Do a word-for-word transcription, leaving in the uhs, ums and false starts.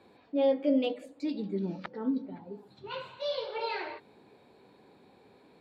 ഞങ്ങൾക്ക് നെക്സ്റ്റ് ഇത് നോക്കാം ഗൈസ്.